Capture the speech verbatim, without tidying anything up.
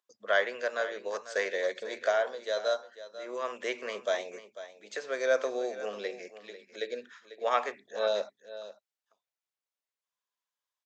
Riding करना भी बहुत सही रहेगा, क्योंकि कार में ज्यादा व्यू हम देख नहीं पाएंगे। बीचेस वगैरह तो वो घूम लेंगे, लेकिन वहाँ के